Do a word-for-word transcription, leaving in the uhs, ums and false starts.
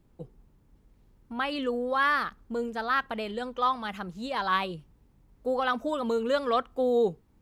ไม่รู้ว่ามึงจะลากประเด็นเรื่องกล้องมาทำเหี้ยอะไรกูกำลังพูดกับมึงเรื่องรถกู